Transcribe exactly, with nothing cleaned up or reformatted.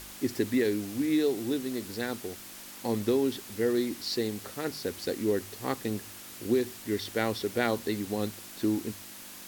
is to be a real living example on those very same concepts that you are talking with your spouse about, that you want to